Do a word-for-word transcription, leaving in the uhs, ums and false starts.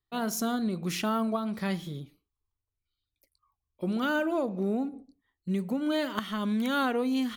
Gurikubaasa nigushangwa nka haihi. Omwaro ogu ni gumwe aha myaro